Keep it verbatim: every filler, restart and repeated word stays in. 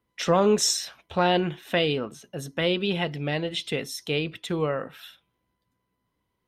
Trunks' plan fails, as Baby had managed to escape to Earth.